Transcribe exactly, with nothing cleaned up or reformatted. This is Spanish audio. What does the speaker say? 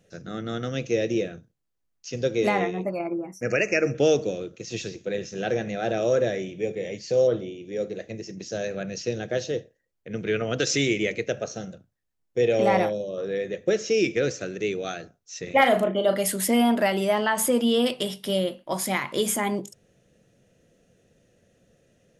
O sea, no, no, no me quedaría. Siento Claro, no que te quedarías. me podría quedar un poco, qué sé yo, si por ahí se larga a nevar ahora y veo que hay sol y veo que la gente se empieza a desvanecer en la calle, en un primer momento sí diría, ¿qué está pasando? Claro. Pero de- después sí, creo que saldría igual, sí. Claro, porque lo que sucede en realidad en la serie es que, o sea, esa